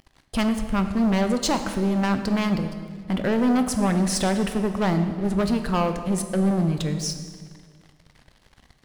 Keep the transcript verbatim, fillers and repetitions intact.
Kenneth promptly mailed a check for the amount demanded, and early next morning started for the Glen with what he called his illuminators.